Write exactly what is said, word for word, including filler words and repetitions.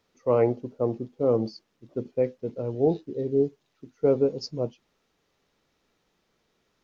trying to come to terms with the fact that I won't be able to travel as much.